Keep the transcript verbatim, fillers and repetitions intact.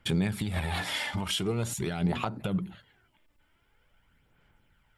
عشان هي فيها يعني برشلونة س- يعني حتى ب-